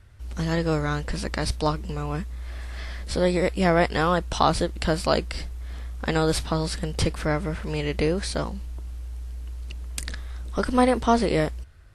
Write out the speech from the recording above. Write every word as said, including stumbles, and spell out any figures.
I gotta go around because that guy's blocking my way. So like, yeah, right now I pause it because like I know this puzzle's gonna take forever for me to do. So how come I didn't pause it yet?